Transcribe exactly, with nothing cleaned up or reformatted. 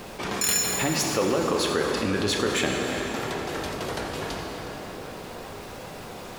Paste the local script in the description.